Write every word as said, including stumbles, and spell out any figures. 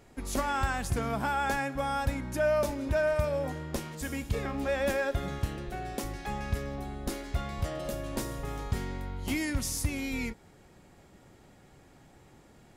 He tries to hide what he don't know to begin with. You see